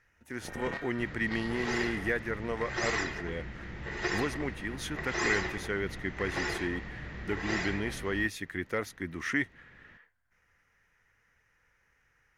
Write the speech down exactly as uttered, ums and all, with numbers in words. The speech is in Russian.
о неприменении ядерного оружия. Возмутился такой антисоветской позицией до глубины своей секретарской души